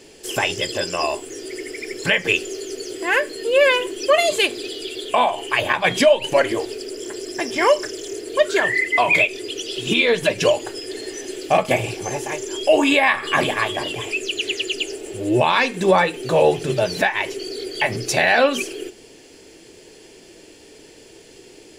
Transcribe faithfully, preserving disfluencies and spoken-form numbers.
Fight it to know. Flippy! Huh? Yeah, what is it? Oh, I have a joke for you. A joke? What joke? Okay, here's the joke. Okay, what is I? Oh yeah, oh yeah, I got it, got it. Why do I go to the vet and tells